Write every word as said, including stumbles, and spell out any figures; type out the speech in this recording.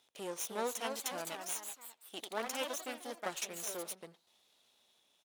Peel small tender turnips. Heat one tablespoonful of butter in a saucepan.